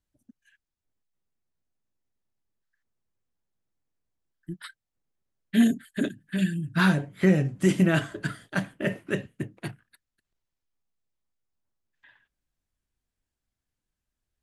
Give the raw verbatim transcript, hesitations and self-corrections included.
Argentina.